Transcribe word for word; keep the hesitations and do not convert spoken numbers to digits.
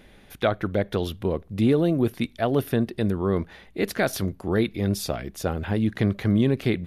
Doctor Bechtel's book, Dealing with the Elephant in the Room. It's got some great insights on how you can communicate